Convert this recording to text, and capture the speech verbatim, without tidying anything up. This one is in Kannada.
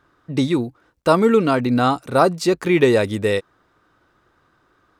ಕಬಡ್ಡಿಯು ತಮಿಳುನಾಡಿನ ರಾಜ್ಯ ಕ್ರೀಡೆಯಾಗಿದೆ.